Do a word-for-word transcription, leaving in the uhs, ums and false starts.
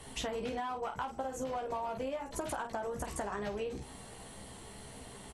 مشاهدينا، وأبرز المواضيع تتأطر تحت العناوين: